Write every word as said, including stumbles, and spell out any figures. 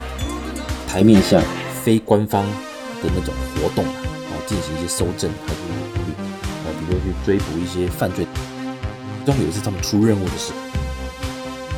台面下非官方的那种活动啊，哦，进行一些搜证，还是去哦，比如说去追捕一些犯罪。其中有一次他们出任务的时候，